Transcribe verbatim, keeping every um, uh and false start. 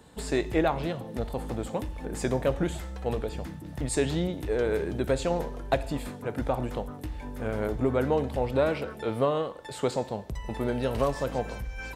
C'est élargir notre offre de soins, c'est donc un plus pour nos patients. Il s'agit euh, de patients actifs la plupart du temps. Euh, globalement, une tranche d'âge vingt à soixante ans, on peut même dire vingt à cinquante ans.